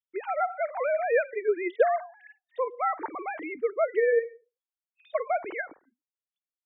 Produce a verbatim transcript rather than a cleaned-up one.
wilayah Indonesia serta menemani berbagai pertandingan.